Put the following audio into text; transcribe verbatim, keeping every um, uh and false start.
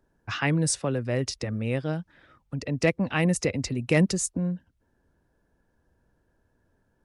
geheimnisvolle Welt der Meere und entdecken eines der intelligentesten